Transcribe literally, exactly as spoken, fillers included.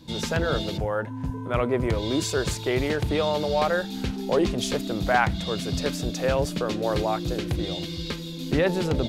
In the center of the board, and that'll give you a looser, skatier feel on the water, or you can shift them back towards the tips and tails for a more locked-in feel. The edges of the